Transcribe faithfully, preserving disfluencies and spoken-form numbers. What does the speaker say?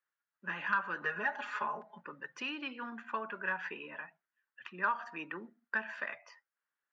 Wy hawwe de wetterfal op 'e betide jûn fotografearre, it ljocht wie doe perfekt.